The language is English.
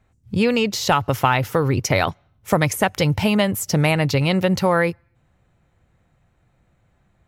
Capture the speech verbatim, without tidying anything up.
you need Shopify for retail. From accepting payments to managing inventory,